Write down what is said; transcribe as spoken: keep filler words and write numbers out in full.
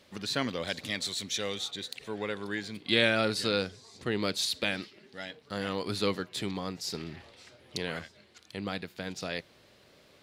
Over the summer, though, had to cancel some shows just for whatever reason? Yeah, I was uh, pretty much spent. Right. I know it was over two months, and, you know, right. in my defense, I